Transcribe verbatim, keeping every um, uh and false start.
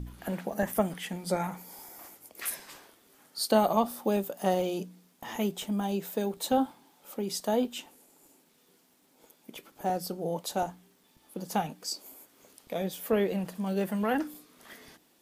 and what their functions are. Start off with a H M A filter, three stage, which prepares the water for the tanks. Goes through into my living room.